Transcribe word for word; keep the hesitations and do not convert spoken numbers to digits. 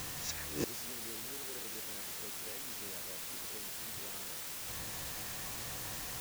So this is going to be a little bit of a different episode today. Usually I have people going to drama.